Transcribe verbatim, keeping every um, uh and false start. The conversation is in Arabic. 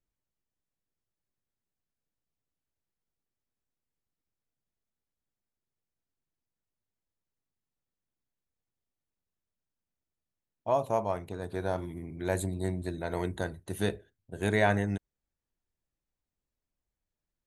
اه طبعا كده كده م- لازم ننزل انا وانت نتفق، غير يعني ان